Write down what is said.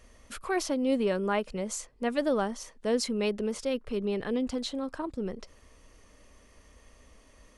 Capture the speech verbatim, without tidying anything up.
Of course I knew the unlikeness. Nevertheless, those who made the mistake paid me an unintentional compliment.